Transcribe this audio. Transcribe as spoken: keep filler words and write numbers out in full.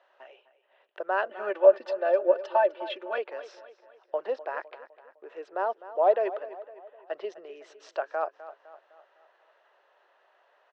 The man who had wanted to know what time he should wake us, on his back, with his mouth wide open and his knees stuck up.